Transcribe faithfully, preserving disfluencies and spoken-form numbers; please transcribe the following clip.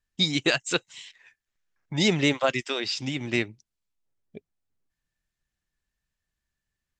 Ja, also, nie im Leben war die durch, nie im Leben.